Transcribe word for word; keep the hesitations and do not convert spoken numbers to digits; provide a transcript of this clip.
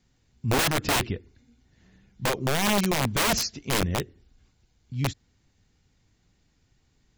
never take it. But when you invest in it, you